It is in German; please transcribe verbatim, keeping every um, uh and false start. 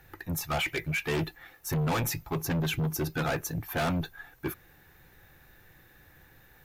ins Waschbecken stellt, sind neunzig Prozent des Schmutzes bereits entfernt, bevor